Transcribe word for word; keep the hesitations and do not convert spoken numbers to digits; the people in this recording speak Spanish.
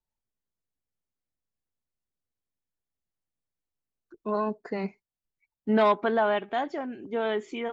Ok. No, pues la verdad, yo, yo he sido